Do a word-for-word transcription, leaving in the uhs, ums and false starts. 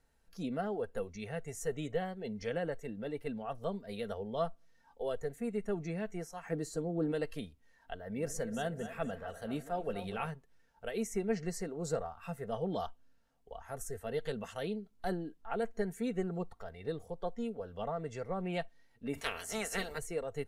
الحكيمة والتوجيهات السديدة من جلالة الملك المعظم أيده الله، وتنفيذ توجيهات صاحب السمو الملكي الأمير سلمان بن حمد الخليفة ولي العهد رئيس مجلس الوزراء حفظه الله، وحرص فريق البحرين على التنفيذ المتقن للخطط والبرامج الرامية لتعزيز المسيرة